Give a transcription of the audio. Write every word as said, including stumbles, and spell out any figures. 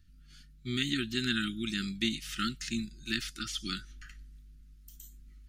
Major General William B. Franklin left as well.